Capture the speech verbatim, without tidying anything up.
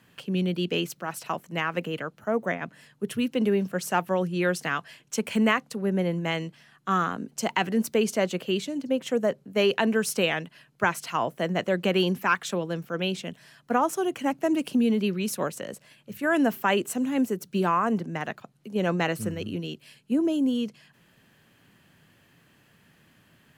community-based breast health navigator program, which we've been doing for several years now, to connect women and men um, to evidence-based education to make sure that they understand breast health and that they're getting factual information, but also to connect them to community resources. If you're in the fight, sometimes it's beyond medical, you know, medicine mm-hmm. that you need. You may need